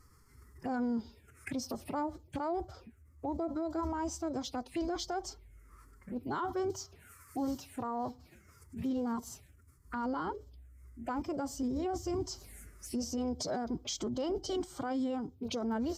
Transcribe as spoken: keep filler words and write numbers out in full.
ähm, Christoph Traub, Oberbürgermeister der Stadt Filderstadt. Guten Abend. Und Frau Wilnaz-Alan. Danke, dass Sie hier sind. Sie sind ähm, Studentin, freie Journalistin.